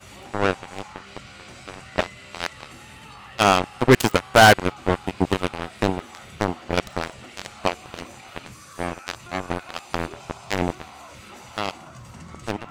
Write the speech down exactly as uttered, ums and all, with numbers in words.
Uh, which is a fabulous book. You can get it on some, some website. Uh,